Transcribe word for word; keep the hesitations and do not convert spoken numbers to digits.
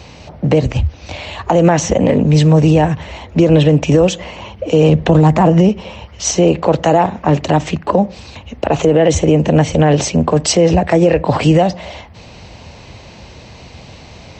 verde. Además, en el mismo día, viernes veintidós, eh, por la tarde, se cortará al tráfico para celebrar ese Día Internacional sin Coches la calle Recogidas